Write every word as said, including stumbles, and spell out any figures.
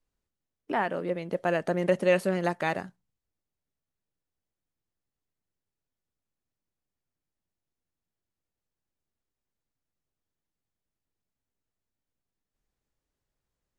Claro, obviamente, para también restregárselo en la cara.